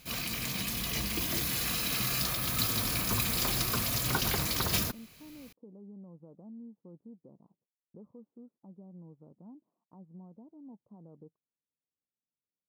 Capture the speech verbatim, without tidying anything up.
امکان ابتلای نوزادان نیز وجود دارد، به خصوص اگر نوزادان از مادر مبتلا به